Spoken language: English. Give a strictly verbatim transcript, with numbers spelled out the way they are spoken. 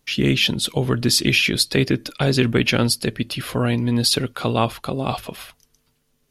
Negotiations over this issue, stated Azerbaijan's Deputy Foreign Minister Khalaf Khalafov.